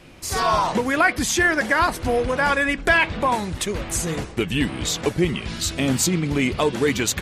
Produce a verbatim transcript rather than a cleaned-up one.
But we like to share the gospel without any backbone to it, see? The views, opinions, and seemingly outrageous